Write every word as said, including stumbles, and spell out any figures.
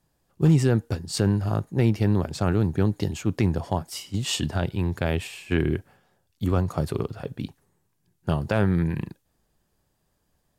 威尼斯人本身他那一天晚上如果你不用点数订的话，其实它应该是一万块左右台币。那但